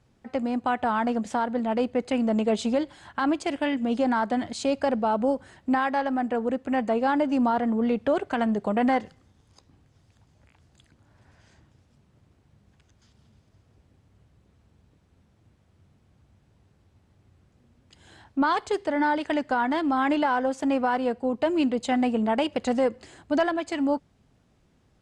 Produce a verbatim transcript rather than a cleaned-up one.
மேம்பாட்டு ஆணையம் சார்பில் நடைபெற்ற இந்த நிகழ்ச்சியில் அமைச்சர்கள் மெய்யநாதன், சேகர் பாபு, நாடாளுமன்ற உறுப்பினர் தயாநிதி மாறன் உள்ளிட்டோர் கலந்து கொண்டனர். மாற்றுத்திறனாளிகளுக்கான மாநில ஆலோசனை வாரிய கூட்டம் இன்று சென்னையில் நடைபெற்றது. முதலமைச்சர் மு